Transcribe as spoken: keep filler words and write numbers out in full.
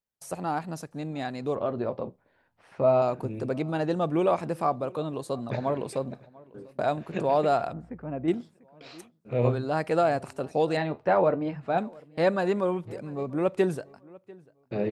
بس احنا احنا ساكنين يعني دور ارضي يعتبر. فكنت مم. بجيب مناديل مبلوله واحدفها على البلكونه اللي قصادنا، العماره اللي قصادنا. فاهم، كنت بقعد امسك مناديل اه. وبالله كده يعني تحت الحوض يعني وبتاع وارميها، فاهم. هي مناديل مبلوله بت- مبلوله بتلزق.